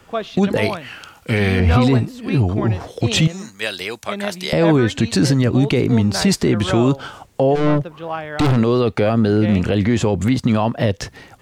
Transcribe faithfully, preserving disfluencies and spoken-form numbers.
ud af øh, hele rutinen med at lave podcast. Det er jo et stykke tid siden, jeg udgav min sidste episode, og det har noget at gøre med min religiøse overbevisning om, at